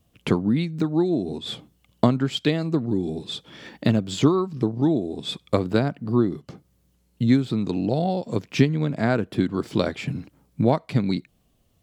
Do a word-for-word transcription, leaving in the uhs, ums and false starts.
to read the rules, understand the rules, and observe the rules of that group. Using the law of genuine attitude reflection, what can we